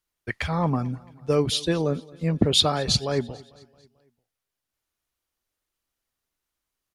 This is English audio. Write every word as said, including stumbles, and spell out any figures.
The common, though still an imprecise label.